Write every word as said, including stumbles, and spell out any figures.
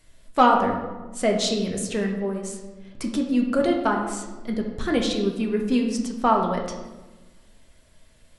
"Father," said she in a stern voice, "to give you good advice, and to punish you if you refused to follow it."